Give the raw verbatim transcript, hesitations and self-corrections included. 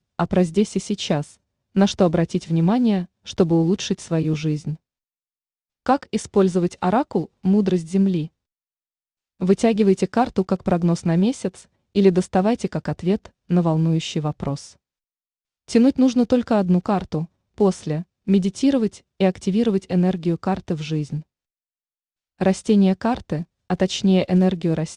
а про здесь и сейчас, на что обратить внимание, чтобы улучшить свою жизнь. Как использовать оракул «Мудрость Земли»? Вытягивайте карту как прогноз на месяц или доставайте как ответ на волнующий вопрос. Тянуть нужно только одну карту, после медитировать и активировать энергию карты в жизнь. Растение карты, а точнее энергию растения,